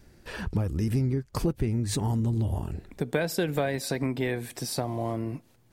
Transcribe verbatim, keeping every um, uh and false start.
by leaving your clippings on the lawn. The best advice I can give to someone